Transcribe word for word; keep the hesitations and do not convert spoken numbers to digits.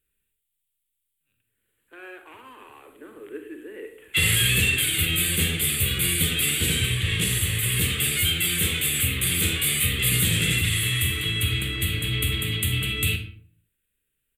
Uh, ah, no, this is it.